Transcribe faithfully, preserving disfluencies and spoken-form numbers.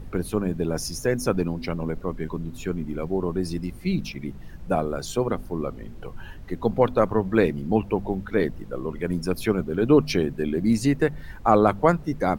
Persone dell'assistenza denunciano le proprie condizioni di lavoro rese difficili dal sovraffollamento, che comporta problemi molto concreti, dall'organizzazione delle docce e delle visite alla quantità